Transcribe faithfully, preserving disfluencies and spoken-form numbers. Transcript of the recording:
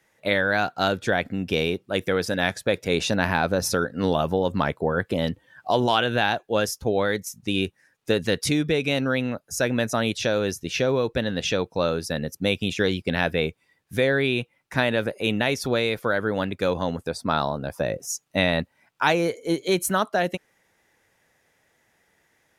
era of Dragon Gate, like there was an expectation to have a certain level of mic work, and a lot of that was towards the the the two big in-ring segments on each show is the show open and the show close, and it's making sure you can have a very kind of a nice way for everyone to go home with a smile on their face. And I it, it's not that I think